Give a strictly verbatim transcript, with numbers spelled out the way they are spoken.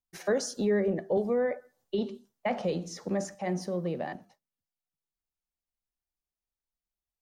first year in over eight decades, we must cancel the event.